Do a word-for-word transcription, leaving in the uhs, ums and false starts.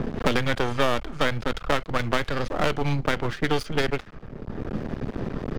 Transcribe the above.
verlängerte Saad seinen Vertrag um ein weiteres Album bei Bushidos Label